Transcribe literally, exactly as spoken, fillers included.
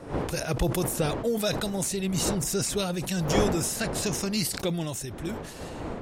À propos de ça, on va commencer l'émission de ce soir avec un duo de saxophonistes comme on n'en sait plus.